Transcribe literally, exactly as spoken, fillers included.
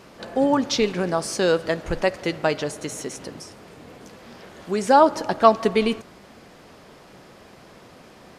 All children are served and protected by justice systems. Without accountability,